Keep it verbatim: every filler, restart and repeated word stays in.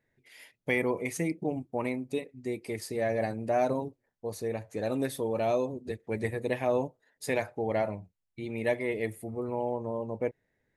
Pero ese componente de que se agrandaron o se las tiraron de sobrados después de ese tres a dos, se las cobraron. Y mira que el fútbol no, no, no